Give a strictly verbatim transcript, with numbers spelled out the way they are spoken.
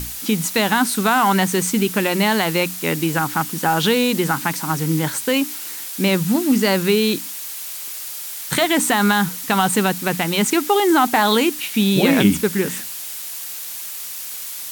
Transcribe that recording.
qui est différent. Souvent, on associe des colonels avec des enfants plus âgés, des enfants qui sont rendus à l'université. Mais vous, vous avez très récemment commencé votre, votre famille. Est-ce que vous pourriez nous en parler, puis oui. euh, un petit peu plus?